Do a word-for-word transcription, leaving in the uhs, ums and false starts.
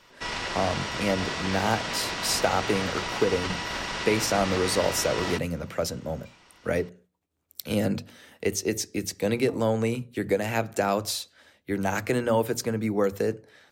um, and not stopping or quitting based on the results that we're getting in the present moment, right? And it's it's it's going to get lonely. You're going to have doubts. You're not going to know if it's going to be worth it.